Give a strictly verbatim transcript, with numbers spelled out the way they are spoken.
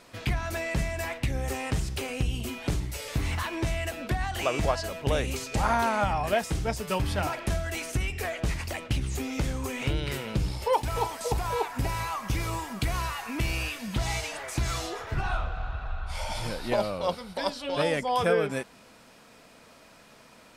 Like we watching a play. Wow, that's that's a dope shot. Yo, they are killing it.